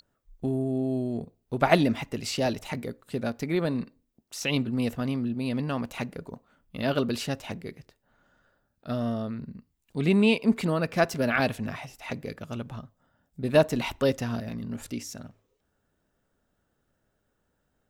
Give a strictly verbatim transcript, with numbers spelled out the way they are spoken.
و... وبعلم حتى الاشياء اللي تحقق كذا. تقريبا تسعين بالمية ثمانين بالمية منهم تحققوا، يعني اغلب الاشياء تحققت. أم... ولاني يمكن وانا كاتب انا عارف انها حتتحقق اغلبها، بالذات اللي حطيتها يعني انه في دي السنه.